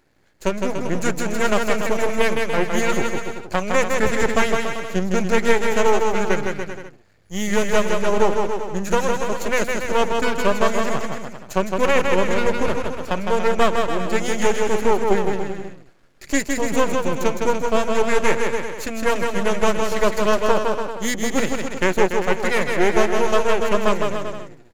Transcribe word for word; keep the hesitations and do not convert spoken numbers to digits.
전국 민주주민연합 발기에는 당내 대표기파인 김근택의 사로 분류됩니다. 이 위원장 명령으로 민주당은 혁신의 스스로 붙을 전망이지만 정권의 범위를 놓고는 삼론을막 논쟁이 이어질 것으로 보이고 특히 총선 공천권 포함 여부에 대해 친명 비명간 시각차가 이 부분이 계속 갈등의 외곽으로 나갈 전망입니다.